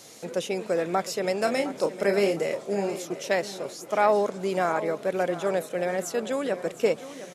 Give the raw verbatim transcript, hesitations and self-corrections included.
trentacinque del maxi emendamento prevede un successo straordinario per la Regione Friuli Venezia Giulia perché